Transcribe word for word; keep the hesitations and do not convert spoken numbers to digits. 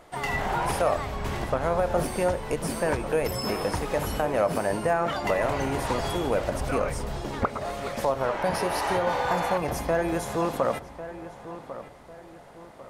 So, for her weapon skill, it's very great because you can stun your opponent down by only using two weapon skills. For her passive skill, I think it's very useful for a